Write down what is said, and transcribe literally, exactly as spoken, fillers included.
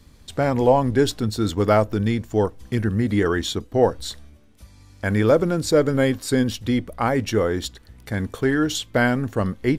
span long distances without the need for intermediary supports. An eleven and seven eighths inch deep I-joist can clear span from eight